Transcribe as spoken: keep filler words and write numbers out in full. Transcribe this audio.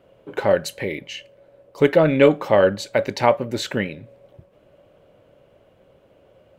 Note Cards page. Click on Note Cards at the top of the screen.